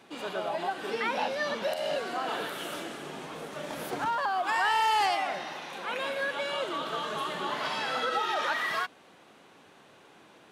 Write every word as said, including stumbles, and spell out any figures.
Ça j'adore. Allez Nourdine. Oh ouais. Allez Nourdine.